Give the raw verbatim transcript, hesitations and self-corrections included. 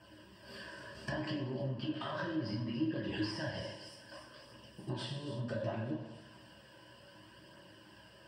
ताकि वो उनकी आखिरी जिंदगी का जो हिस्सा है उसमें उनका ताल्लुक